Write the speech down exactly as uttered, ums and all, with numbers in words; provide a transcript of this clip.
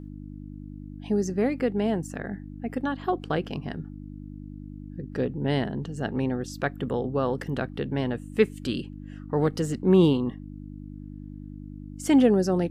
"He was a very good man, sir. I could not help liking him." "A good man? Does that mean a respectable, well-conducted man of fifty? Or what does it mean?" St. John was only